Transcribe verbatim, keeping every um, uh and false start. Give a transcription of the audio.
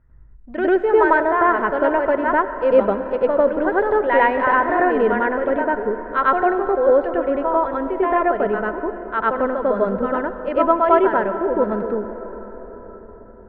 ଦୃଶ୍ୟମାନତା ହାସଲ କରିବା ଏବଂ ଏକ ବୃହତ କ୍ଲାଏଣ୍ଟ ଆଧାର ନିର୍ମାଣ କରିବାକୁ ଆପଣଙ୍କ ପୋଷ୍ଟଗୁଡ଼ିକ ଅଂଶୀଦାର କରିବାକୁ ଆପଣଙ୍କ ବନ୍ଧୁଗଣ ଏବଂ ପରିବାରକୁ କୁହନ୍ତୁ।